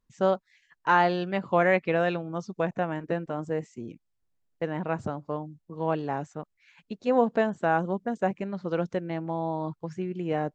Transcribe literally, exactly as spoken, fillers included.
hizo al mejor arquero del mundo supuestamente, entonces sí, tenés razón, fue un golazo. ¿Y qué vos pensás? ¿Vos pensás que nosotros tenemos posibilidad